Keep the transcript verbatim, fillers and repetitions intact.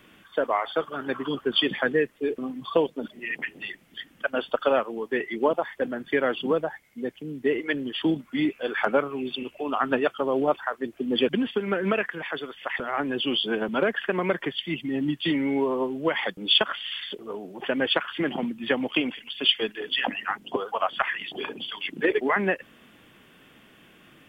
سبعة عشر أن بدون تسجيل حالات مخوفنا في بلدية. تم استقرار وبائي واضح، تم انفراج واضح، لكن دائما نشوب بالحذر ولازم يكون عندنا يقظة واضحة في المجال. بالنسبة للمراكز الحجر الصحي عندنا زوج مراكز، كما مركز فيه مئتين وواحد شخص وثمان شخص منهم ديجا مقيم في المستشفى الجامعي عنده وضع صحي يستوجب ذلك، وعندنا